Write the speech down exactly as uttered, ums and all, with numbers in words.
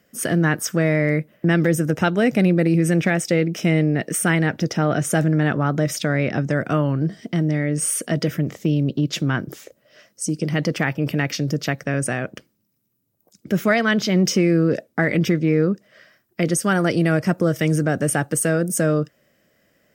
And that's where members of the public, anybody who's interested, can sign up to tell a seven-minute wildlife story of their own. And there's a different theme each month. So you can head to Tracking Connection to check those out. Before I launch into our interview, I just want to let you know a couple of things about this episode. So